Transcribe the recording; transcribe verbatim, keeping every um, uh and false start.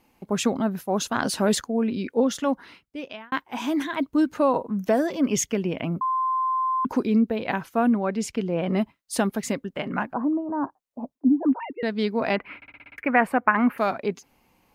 operationer ved Forsvarets Højskole i Oslo, det er, at han har et bud på, hvad en eskalering kunne indebære for nordiske lande, som for eksempel Danmark. Og han mener, ligesom Viggo, at vi skal være så bange for et